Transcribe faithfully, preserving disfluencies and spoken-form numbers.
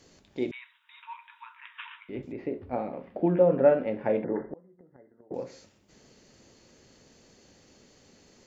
Okay, they, they said uh, cool down, run, and hydro. What do you think hydro was?